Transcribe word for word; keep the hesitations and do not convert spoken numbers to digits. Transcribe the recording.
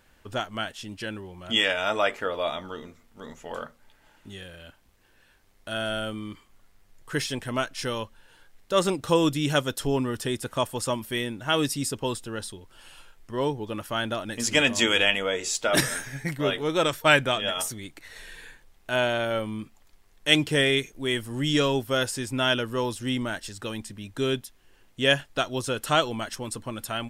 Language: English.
that match in general, man. Yeah, I like her a lot. I'm rooting rooting for her. Yeah. Um, Christian Camacho. Doesn't Cody have a torn rotator cuff or something? How is he supposed to wrestle? Bro, we're going to find out next He's week. He's going to do it anyway. He's stubborn. like, we're going to find out yeah. next week. Um, N K with Rio versus Nyla Rose rematch is going to be good. Yeah, that was a title match once upon a time.